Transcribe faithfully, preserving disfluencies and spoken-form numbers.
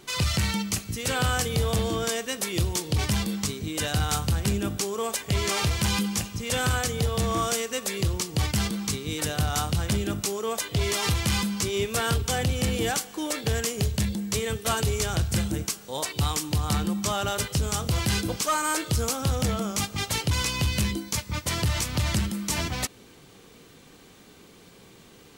ترانيو ذبيو إلهينا قروحيو ترانيو ذبيو إلهينا قروحيو إيمان قني يكودني إن قنياتي أو أمان قررتا وقرنتا